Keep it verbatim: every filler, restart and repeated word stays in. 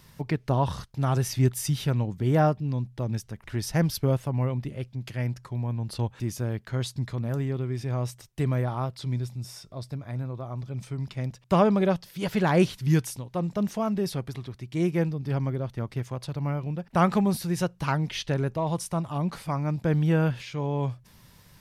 gedacht, na, das wird sicher noch werden, und dann ist der Chris Hemsworth einmal um die Ecken gerannt gekommen und so. Diese Kirsten Connelly oder wie sie heißt, den man ja auch zumindest aus dem einen oder anderen Film kennt. Da habe ich mir gedacht, ja, vielleicht wird's noch. Dann, dann fahren die so ein bisschen durch die Gegend und die haben mir gedacht, ja, okay, fahrt halt einmal eine Runde. Dann kommen wir zu dieser Tankstelle. Da hat es dann angefangen bei mir schon